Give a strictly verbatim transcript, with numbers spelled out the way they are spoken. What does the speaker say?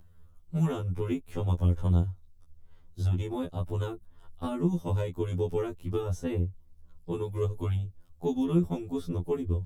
মোৰ আন্তৰিক ক্ষমা প্ৰাৰ্থনা। যদি মই আপোনাক আৰু সহায় কৰিব পৰা কিবা আছে, অনুগ্ৰহ কৰি ক'বলৈ সংকোচ নকৰিব।